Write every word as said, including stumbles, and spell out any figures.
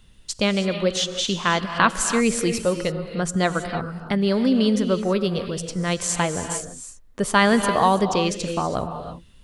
Standing of which she had half seriously spoken must never come, and the only means of avoiding it was tonight's silence, the silence of all the days to follow.